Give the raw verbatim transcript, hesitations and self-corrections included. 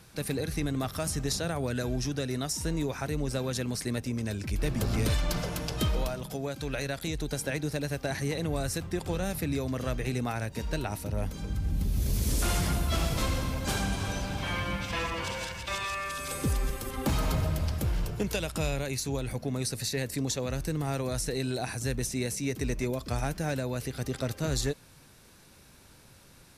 في الإرث من مقاصد الشرع ولا وجود لنص يحرم زواج المسلمة من الكتابي. والقوات العراقية تستعيد ثلاثة أحياء وست قرى في اليوم الرابع لمعركة العفر. انطلق رئيس الحكومة يوسف الشاهد في مشاورات مع رؤساء الأحزاب السياسية التي وقعت على واثقة قرطاج